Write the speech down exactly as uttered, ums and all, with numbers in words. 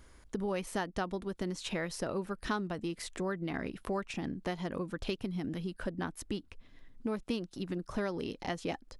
The boy sat doubled within his chair, so overcome by the extraordinary fortune that had overtaken him that he could not speak, nor think even clearly as yet.